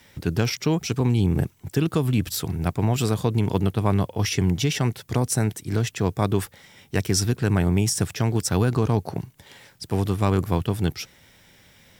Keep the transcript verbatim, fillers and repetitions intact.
deszczu. Przypomnijmy, tylko w lipcu na Pomorzu Zachodnim odnotowano osiemdziesiąt procent ilości opadów, jakie zwykle mają miejsce w ciągu całego roku. Spowodowały gwałtowny